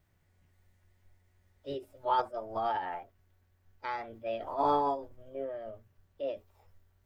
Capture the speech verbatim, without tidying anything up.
this was a lie, and they all knew it.